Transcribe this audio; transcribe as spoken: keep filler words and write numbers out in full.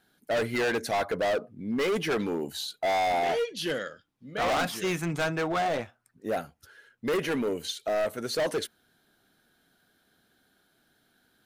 are here to talk about major moves. Uh, major, major. The last season's underway. Yeah, major moves uh, for the Celtics.